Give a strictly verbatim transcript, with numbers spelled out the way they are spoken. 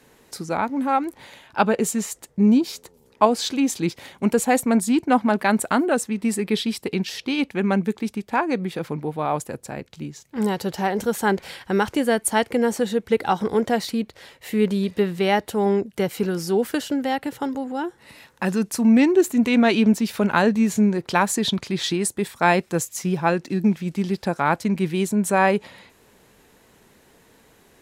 zu sagen haben, aber es ist nicht ausschließlich. Und das heißt, man sieht nochmal ganz anders, wie diese Geschichte entsteht, wenn man wirklich die Tagebücher von Beauvoir aus der Zeit liest. Ja, total interessant. Macht dieser zeitgenössische Blick auch einen Unterschied für die Bewertung der philosophischen Werke von Beauvoir? Also zumindest, indem er eben sich von all diesen klassischen Klischees befreit, dass sie halt irgendwie die Literatin gewesen sei,